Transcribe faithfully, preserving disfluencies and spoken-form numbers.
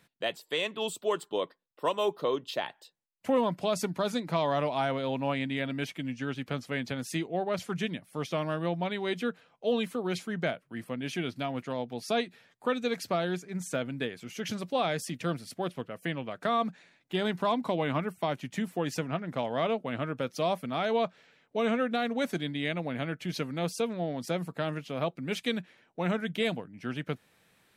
That's FanDuel Sportsbook, promo code CHAT. twenty-one plus and present in Colorado, Iowa, Illinois, Indiana, Michigan, New Jersey, Pennsylvania, Tennessee, or West Virginia. First on my real money wager, only for risk-free bet. Refund issued as non-withdrawable site. Credit that expires in seven days. Restrictions apply. See terms at sportsbook dot fan duel dot com. Gambling problem? Call one eight hundred five two two four seven zero zero in Colorado. one eight hundred bets off in Iowa. one eight hundred nine with it Indiana. one eight hundred two seven zero seven one one seven for confidential help in Michigan. one eight hundred gambler, New Jersey, Pennsylvania.